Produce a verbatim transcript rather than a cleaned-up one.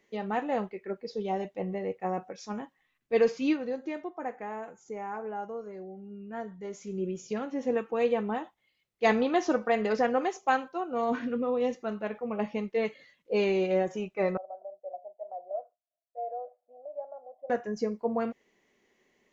llamarle, aunque creo que eso ya depende de cada persona. Pero sí, de un tiempo para acá se ha hablado de una desinhibición, si se le puede llamar, que a mí me sorprende. O sea, no me espanto, no, no me voy a espantar como la gente, eh, así que normalmente la gente mayor, pero sí me llama mucho la atención cómo hemos